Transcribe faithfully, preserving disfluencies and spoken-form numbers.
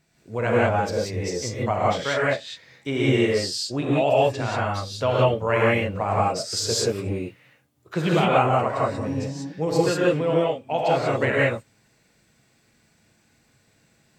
what happens is in Product Stretch is we oftentimes don't brand products specifically because we buy a lot of products like this. We don't oftentimes brand them.